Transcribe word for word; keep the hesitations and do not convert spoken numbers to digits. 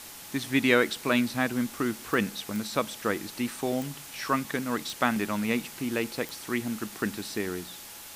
This video explains how to improve prints when the substrate is deformed, shrunken or expanded on the H P Latex three hundred printer series.